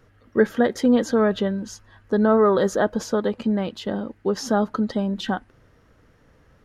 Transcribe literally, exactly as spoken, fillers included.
Reflecting its origins, the novel is episodic in nature, with self-contained chapters.